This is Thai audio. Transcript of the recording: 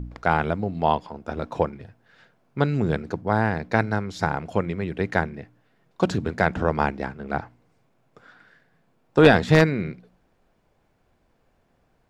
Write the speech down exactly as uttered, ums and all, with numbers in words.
การและมุมมองของแต่ละคนเนี่ยมันเหมือนกับว่าการนำสามคนนี้มาอยู่ด้วยกันเนี่ยก็ถือเป็นการทรมานอย่างหนึ่งละตัวอย่างเช่น